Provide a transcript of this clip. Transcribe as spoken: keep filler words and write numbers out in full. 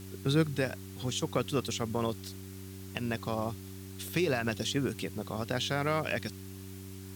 közök, de hogy sokkal tudatosabban ott ennek a félelmetes jövőképnek a hatására elkezd